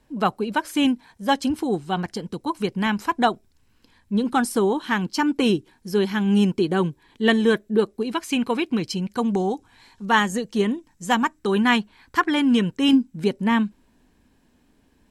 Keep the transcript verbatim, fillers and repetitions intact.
vào quỹ vaccine do Chính phủ và Mặt trận Tổ quốc Việt Nam phát động. Những con số hàng trăm tỷ rồi hàng nghìn tỷ đồng lần lượt được quỹ vaccine covid mười chín công bố và dự kiến ra mắt tối nay thắp lên niềm tin Việt Nam